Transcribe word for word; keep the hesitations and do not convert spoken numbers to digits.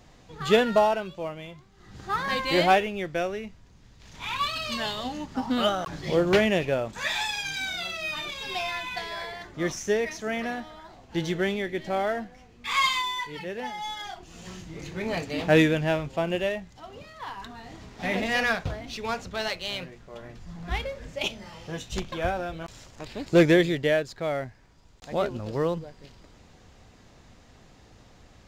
Jen bottom for me. Hi. I did. You're hiding your belly? No. Uh, where'd Raina go? Hi, Samantha. You're six, Raina? Did you bring your guitar? You didn't? Did you bring that game? Have you been having fun today? Oh yeah. Hey Hannah, she wants to play that game. I didn't say that. There's Chiquiada. Look, there's your dad's car. What in the world?